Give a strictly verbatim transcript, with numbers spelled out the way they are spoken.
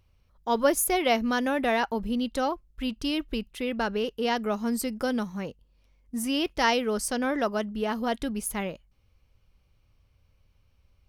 অৱশ্যে ৰেহমানৰ দ্বাৰা অভিনীত প্ৰীতিৰ পিতৃৰ বাবে এয়া গ্ৰহণযোগ্য নহয়, যিয়ে তাই ৰোছনৰ লগত বিয়া হোৱাটো বিচাৰে।